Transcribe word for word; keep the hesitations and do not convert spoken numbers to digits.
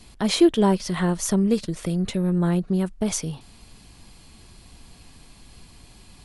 I should like to have some little thing to remind me of Bessie.